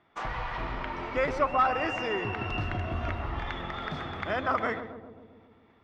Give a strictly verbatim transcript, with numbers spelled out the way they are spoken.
Και ισοφαρίζει. Ένα με...